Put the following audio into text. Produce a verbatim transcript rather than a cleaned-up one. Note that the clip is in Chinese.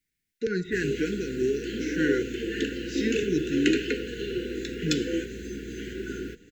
断线卷管螺是吸附足目。